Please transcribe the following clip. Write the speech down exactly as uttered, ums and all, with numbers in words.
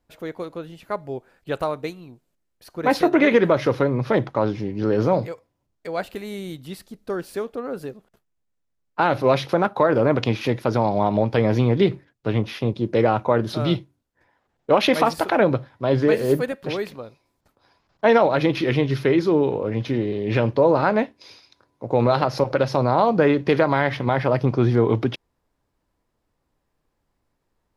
que foi quando a gente acabou. Já tava bem escurecendo. Mas foi por que ele baixou? Foi, não foi por causa de, de lesão? Eu, eu acho que ele disse que torceu o tornozelo. Ah, eu acho que foi na corda, lembra que a gente tinha que fazer uma, uma montanhazinha ali? A gente tinha que pegar a corda e subir? Ah. Eu achei mas fácil isso... pra caramba. Mas, mas ele, isso foi depois, que... mano. Aí não, a gente, a gente fez o... A gente jantou lá, né? Comeu a ração operacional, daí teve a marcha. Marcha lá que inclusive eu... eu...